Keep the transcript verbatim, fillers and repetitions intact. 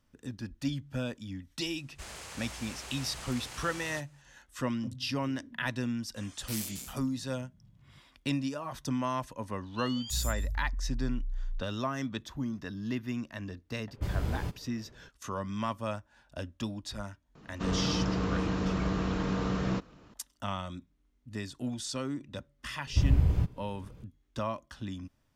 the deeper you dig, making its East Coast premiere from John Adams and Toby Poser. In the aftermath of a roadside accident, the line between the living and the dead collapses for a mother, a daughter, and a stranger. Um, there's also the passion of Darkly